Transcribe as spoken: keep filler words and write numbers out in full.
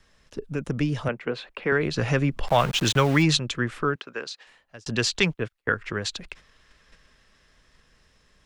that the bee huntress carries a heavy paunch. There's no reason to refer to this as a distinctive characteristic.